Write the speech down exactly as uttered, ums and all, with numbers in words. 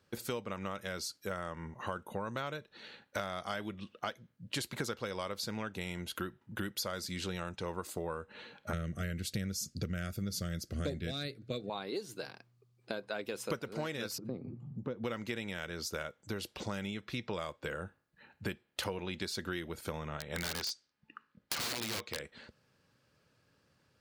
Phil, but I'm not as um, hardcore about it. Uh, I would I, just because I play a lot of similar games. Group group size usually aren't over four. Um, I understand this, the math and the science behind but why, it. But why is that? That I guess. That, but the point that, is, the but what I'm getting at is that there's plenty of people out there that totally disagree with Phil and I, and that is totally okay.